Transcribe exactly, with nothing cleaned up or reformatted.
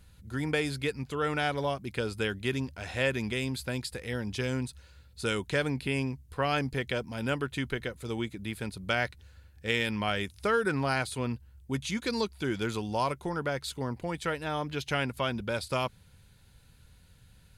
Green Bay's getting thrown out a lot because they're getting ahead in games thanks to Aaron Jones. So Kevin King, prime pickup, my number two pickup for the week at defensive back. And my third and last one, which you can look through. There's a lot of cornerbacks scoring points right now. I'm just trying to find the best op.